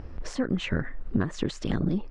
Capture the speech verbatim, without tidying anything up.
Certain sure, Master Stanley.